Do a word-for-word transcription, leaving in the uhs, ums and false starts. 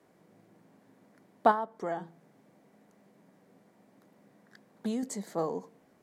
Barbara, beautiful.